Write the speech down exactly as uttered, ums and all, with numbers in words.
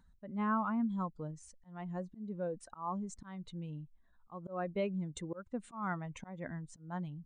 But now I am helpless, and my husband devotes all his time to me, although I beg him to work the farm and try to earn some money.